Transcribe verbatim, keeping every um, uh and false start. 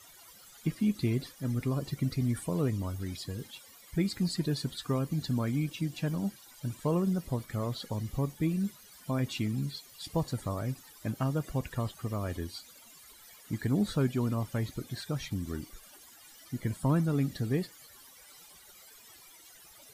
If you did and would like to continue following my research, please consider subscribing to my YouTube channel and following the podcast on Podbean, iTunes, Spotify and other podcast providers. You can also join our Facebook discussion group. You can find the link to this